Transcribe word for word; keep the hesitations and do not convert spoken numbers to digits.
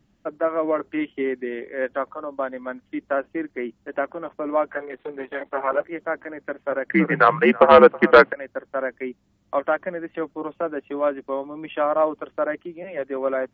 دغه وړ پیښې د ټاکنو باندې منفي تاثیر کوي. د ټاکنو خپلواک کمیسیون د جنګ په حالت کې ټاکنې ترسره کوي، د نامرئي په حالت کې ټاکنې ترسره کوي او ټاکنې د یو پروسه ده چې واځي په عمومي شاهراو ترسره کیږي یا د ولایت